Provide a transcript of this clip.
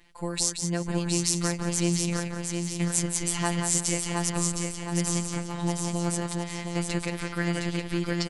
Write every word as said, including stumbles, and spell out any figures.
Course, nobody knew spring was in here, and since his hat and stick has been missing from the whole closet, they took it for granted he'd beat it.